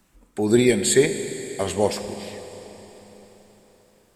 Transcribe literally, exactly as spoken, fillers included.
Podrien ser els boscos.